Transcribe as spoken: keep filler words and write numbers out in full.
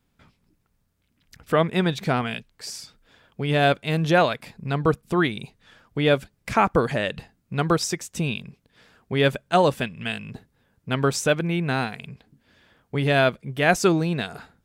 From Image Comics, we have Angelic, number three. We have Copperhead, number sixteen. We have Elephant Men, number seventy-nine. We have Gasolina,